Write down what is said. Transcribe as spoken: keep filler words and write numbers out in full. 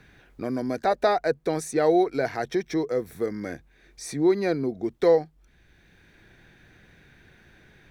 Nɔnɔmetata etɔ̃ siawo le hatsotso eve me siwo nye nogotɔ,